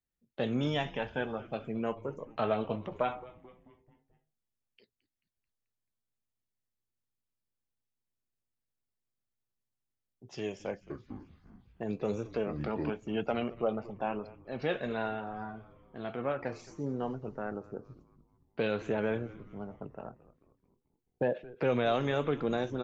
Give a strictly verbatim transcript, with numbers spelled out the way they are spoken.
Tenía que hacerlo, hasta si no, pues hablaban con papá. Sí, exacto. Entonces, pero, pero pues sí, yo también igual me saltaba los... En, fe- en la, en la prepa casi no me saltaba los clases, pero sí, a veces que sí me las saltaba. Pero, pero me daba miedo porque una vez me